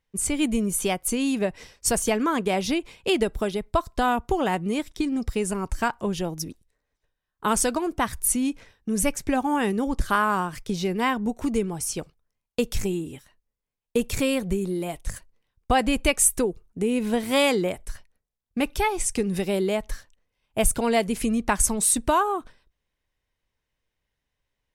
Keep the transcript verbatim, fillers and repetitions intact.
une série d'initiatives socialement engagées et de projets porteurs pour l'avenir qu'il nous présentera aujourd'hui. En seconde partie, nous explorons un autre art qui génère beaucoup d'émotions. Écrire. Écrire des lettres. Pas des textos, des vraies lettres. Mais qu'est-ce qu'une vraie lettre? Est-ce qu'on la définit par son support?